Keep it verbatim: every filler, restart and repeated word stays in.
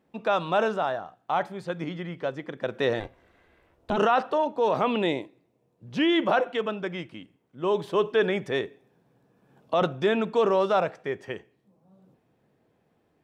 उनका मर्ज आया, आठवीं सदी हिजरी का जिक्र करते हैं, तो रातों को हमने जी भर के बंदगी की, लोग सोते नहीं थे और दिन को रोजा रखते थे।